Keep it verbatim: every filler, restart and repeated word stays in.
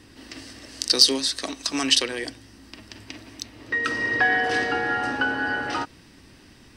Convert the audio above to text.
Das sowas kann, kann man nicht tolerieren.